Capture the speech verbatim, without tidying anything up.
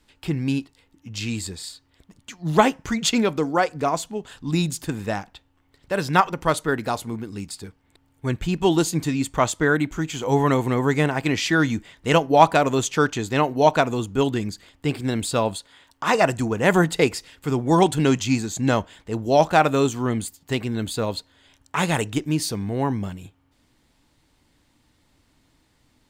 can meet Jesus. Right preaching of the right gospel leads to that. That is not what the prosperity gospel movement leads to. When people listen to these prosperity preachers over and over and over again, I can assure you, they don't walk out of those churches, they don't walk out of those buildings thinking to themselves, I got to do whatever it takes for the world to know Jesus. No, they walk out of those rooms thinking to themselves, I got to get me some more money.